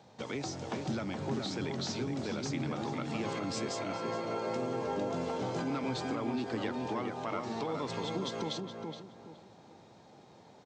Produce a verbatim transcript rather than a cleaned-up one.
Vez, la mejor selección de la cinematografía francesa. Una muestra única y actual para todos los gustos.